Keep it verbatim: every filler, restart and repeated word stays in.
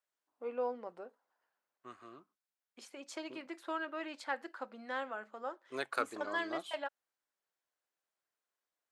Öyle olmadı. Hı hı. İşte içeri girdik, sonra böyle içeride kabinler var falan. Ne kabini İnsanlar onlar? mesela